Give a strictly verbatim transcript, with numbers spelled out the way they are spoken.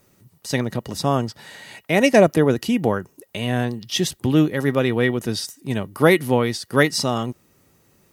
singing a couple of songs. And he got up there with a keyboard and just blew everybody away with his, you know, great voice, great song.